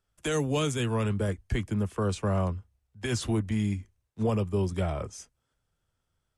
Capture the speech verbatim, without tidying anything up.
if there was a running back picked in the first round, this would be one of those guys.